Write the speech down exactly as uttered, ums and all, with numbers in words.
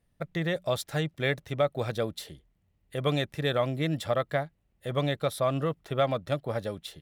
କାର୍‌ଟିରେ ଅସ୍ଥାୟୀ ପ୍ଲେଟ୍ ଥିବା କୁହାଯାଉଛି ଏବଂ ଏଥିରେ ରଙ୍ଗୀନ ଝରକା ଏବଂ ଏକ ସନ୍‌ରୁଫ୍ ଥିବା ମଧ୍ୟ କୁହାଯାଉଛି ।